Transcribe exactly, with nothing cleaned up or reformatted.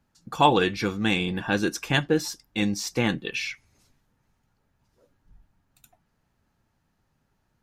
College of Maine has its campus in Standish.